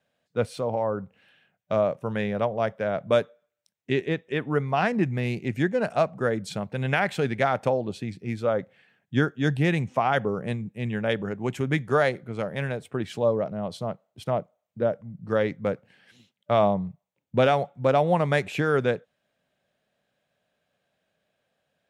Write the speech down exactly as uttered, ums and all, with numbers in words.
That's so hard uh, for me. I don't like that. But it, it, it reminded me, if you're going to upgrade something, and actually the guy told us, he's, he's like, you're, you're getting fiber in, in your neighborhood, which would be great because our internet's pretty slow right now. It's not, it's not that great, but, um, but I, but I want to make sure that